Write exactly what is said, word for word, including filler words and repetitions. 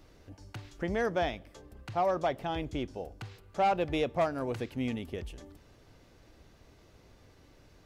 Premier Bank, powered by kind people, proud to be a partner with the Community Kitchen.